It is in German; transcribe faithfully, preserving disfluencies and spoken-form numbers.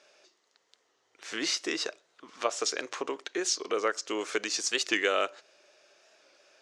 wichtig, was das Endprodukt ist? Oder sagst du, für dich ist wichtiger,